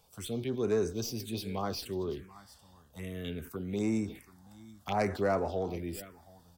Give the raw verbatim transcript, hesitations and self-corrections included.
For some people it is. This is just my story. And for me, I grab a hold of these